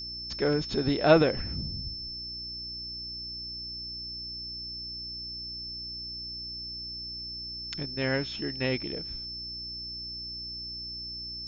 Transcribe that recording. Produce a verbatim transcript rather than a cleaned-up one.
This goes to the other. And there's your negative.